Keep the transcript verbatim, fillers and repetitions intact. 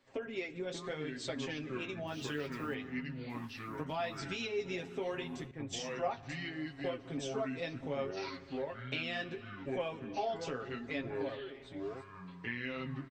thirty-eight U S Code Section eighty-one oh three provides V A the authority to construct, quote, construct, end quote, and, quote, alter, end quote. And